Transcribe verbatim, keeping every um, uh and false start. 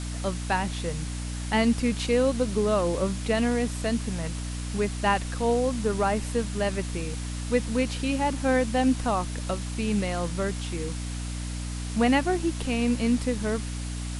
of fashion, and to chill the glow of generous sentiment with that cold, derisive levity with which he had heard them talk of female virtue. Whenever he came into her